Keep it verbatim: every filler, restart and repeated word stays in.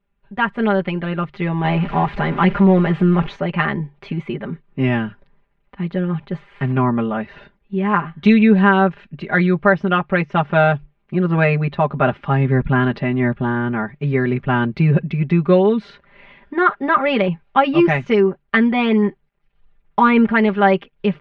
That's another thing that I love to do on my off time. I come home as much as I can to see them. Yeah. I don't know, just... A normal life. Yeah. Do you have... Do, are you a person that operates off a... You know the way we talk about a five-year plan, a ten-year plan, or a yearly plan. Do you do you do goals? Not not really. I used okay. to, and then I'm kind of like, if